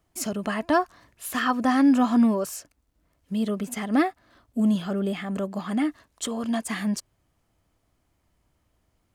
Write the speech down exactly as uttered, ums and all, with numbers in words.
मानिसहरूबाट सावधान रहनुहोस्। मेरो विचारमा उनीहरूले हाम्रो गहना चोर्न चाहन्छन्।